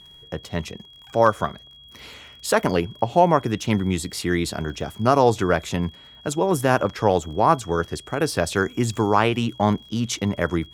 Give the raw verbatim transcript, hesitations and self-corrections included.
attention. Far from it. Secondly, a hallmark of the chamber music series under Jeff Nuttall's direction, as well as that of Charles Wadsworth, his predecessor, is variety on each and every